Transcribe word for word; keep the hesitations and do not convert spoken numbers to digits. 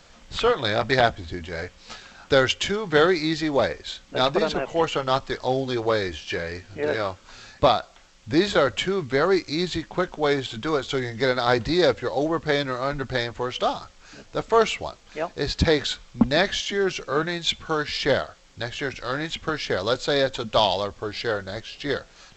Certainly, I'd be happy to, Jay. There's two very easy ways. That's now, these, of course, are not the only ways, Jay. Yes. You know, but these are two very easy, quick ways to do it so you can get an idea if you're overpaying or underpaying for a stock. The first one yep. is takes next year's earnings per share. Next year's earnings per share. Let's say it's a dollar per share next year.